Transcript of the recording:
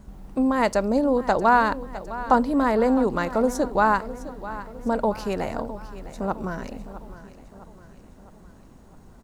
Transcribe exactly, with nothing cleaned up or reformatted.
มายอาจจะไม่รู้แต่ว่าตอนที่มายเล่นอยู่มายก็รู้สึกว่ามันโอเคแล้วสำหรับมาย